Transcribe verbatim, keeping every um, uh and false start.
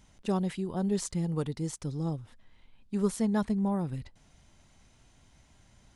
John, if you understand what it is to love, you will say nothing more of it.